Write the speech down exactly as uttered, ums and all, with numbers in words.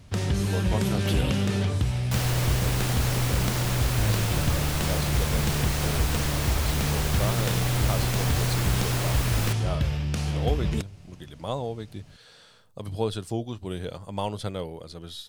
Jeg er overvægtig, måske lidt meget overvægtig, og vi prøver at sætte fokus på det her. Og Magnus, han er jo, altså hvis